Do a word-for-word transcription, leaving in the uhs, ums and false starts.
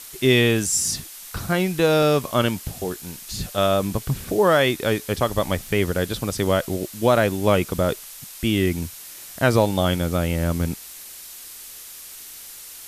is kind of unimportant. Um, but before I, I, I talk about my favorite, I just want to say what, what I like about being as online as I am. And